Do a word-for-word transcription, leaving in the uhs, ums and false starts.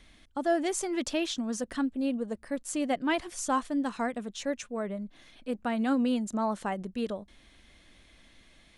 Although this invitation was accompanied with a curtsy that might have softened the heart of a churchwarden, it by no means mollified the beadle.